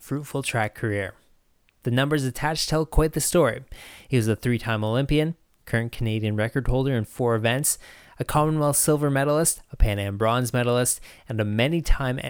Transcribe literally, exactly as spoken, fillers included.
fruitful track career. The numbers attached tell quite the story. He was a three-time Olympian, current Canadian record holder in four events, a Commonwealth silver medalist, a Pan Am bronze medalist, and a many-time